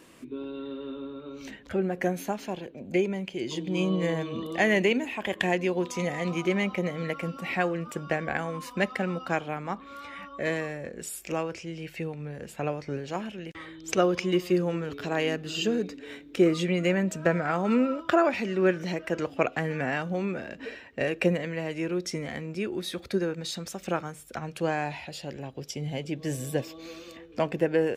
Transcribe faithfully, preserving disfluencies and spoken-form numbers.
قبل ما كنسافر دائما كيعجبني انا دائما الحقيقه هذه روتين عندي دائما كنعملها كنحاول نتبع معاهم في مكه المكرمه الصلوات اللي فيهم صلوات الجهر اللي صلوات اللي فيهم القرايه بالجهد كيعجبني دائما نتبع معاهم نقرا واحد الورد هكا القران معاهم كنعمل هذه روتين عندي وسورتو دابا باش مسافره غنتوحش هاد لا روتين هذه بزاف دونك دابا